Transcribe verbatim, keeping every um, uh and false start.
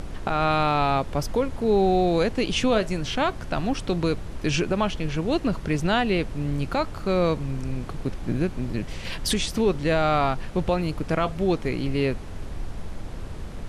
поскольку это еще один шаг к тому, чтобы домашних животных признали не как какое-то существо для выполнения какой-то работы или